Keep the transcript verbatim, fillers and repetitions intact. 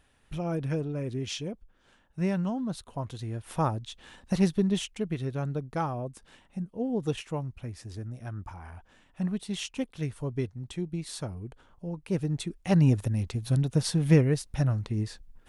replied her ladyship. The enormous quantity of fudge that has been distributed under guards in all the strong places in the empire, and which is strictly forbidden to be sold or given to any of the natives under the severest penalties.